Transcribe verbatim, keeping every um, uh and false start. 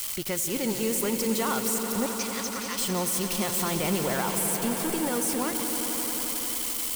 Because you didn't use LinkedIn Jobs. LinkedIn has professionals you can't find anywhere else, including those who aren't